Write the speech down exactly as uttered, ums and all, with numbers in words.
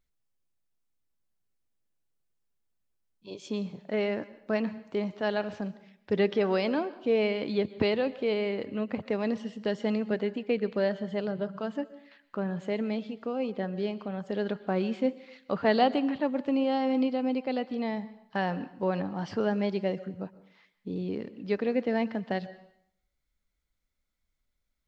Y sí, eh, bueno, tienes toda la razón. Pero qué bueno que, y espero que nunca estemos en esa situación hipotética y tú puedas hacer las dos cosas, conocer México y también conocer otros países. Ojalá tengas la oportunidad de venir a América Latina, a- bueno, a Sudamérica, disculpa. Y yo creo que te va a encantar.